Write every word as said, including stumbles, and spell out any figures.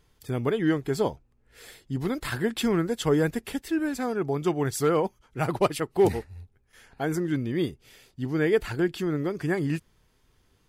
지난번에 유형께서 이분은 닭을 키우는데 저희한테 캐틀벨 사연을 먼저 보냈어요. 라고 하셨고 안승준 님이 이분에게 닭을 키우는 건 그냥 일